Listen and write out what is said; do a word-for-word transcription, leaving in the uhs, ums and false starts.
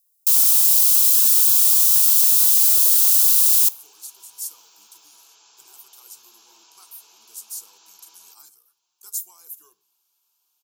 That's why if you're a